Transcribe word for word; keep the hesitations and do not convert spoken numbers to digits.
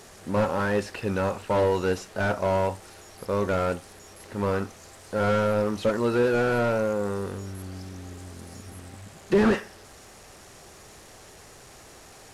My eyes cannot follow this at all. Oh god. Come on. Uh, I'm starting to lose it. Uh, damn it!